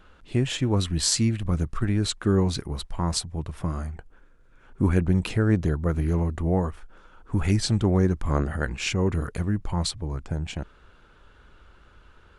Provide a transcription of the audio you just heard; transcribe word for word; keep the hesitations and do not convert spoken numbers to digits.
Here she was received by the prettiest girls it was possible to find, who had been carried there by the yellow dwarf, who hastened to wait upon her and showed her every possible attention.